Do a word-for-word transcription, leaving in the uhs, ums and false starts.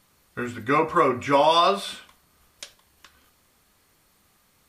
There's the GoPro Jaws.